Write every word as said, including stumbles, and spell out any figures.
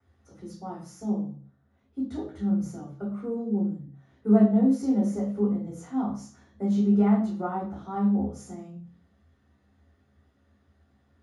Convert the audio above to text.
of his wife's soul, he took to himself a cruel woman, who had no sooner set foot in his house than she began to ride the high horse, saying,